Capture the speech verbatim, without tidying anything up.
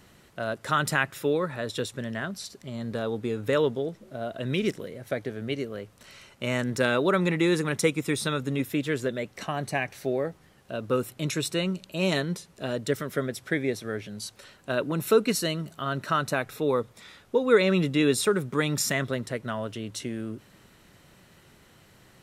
Uh, Contact four has just been announced and uh, will be available uh, immediately, effective immediately. And uh, what I'm going to do is I'm going to take you through some of the new features that make Contact four uh, both interesting and uh, different from its previous versions. Uh, when focusing on Contact four, what we're aiming to do is sort of bring sampling technology to